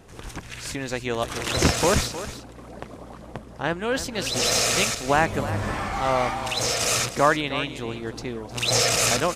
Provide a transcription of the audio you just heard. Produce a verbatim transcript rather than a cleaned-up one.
As soon as I heal up, of course. I am noticing a distinct lack of um, Guardian Angel here too. I don't